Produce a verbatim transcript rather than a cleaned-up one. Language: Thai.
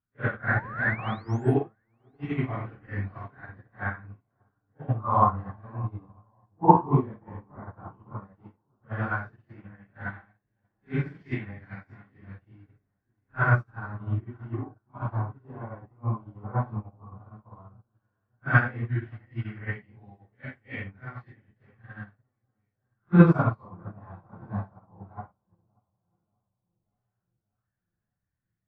เกิดการจัดการความรู้ที่มีความจำเป็นต่อการจัดการองค์กรอย่างแท้จริงพูดคุยกันเป็นประจำทุกวันอาทิตย์เวลา สิบสี่นาฬิกา ถึง สิบสี่นาฬิกาสามสิบนาทีทางสถานีวิทยุมหาวิทยาลัยเทคโนโลยีราชมงคลพระนคร อาร์ เอ็ม ยู ที พี Radio เอฟ เอ็ม เก้าสิบจุดเจ็ดห้า เพื่อสนับสนุนปัญญาพัฒนาสังคมครับ